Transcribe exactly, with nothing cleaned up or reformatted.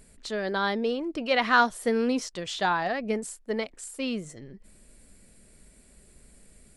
and I mean to get a house in Leicestershire against the next season.